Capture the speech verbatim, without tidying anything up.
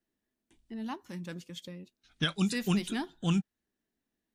eine Lampe hinter mich gestellt. Ja, und, und, nicht, ne? und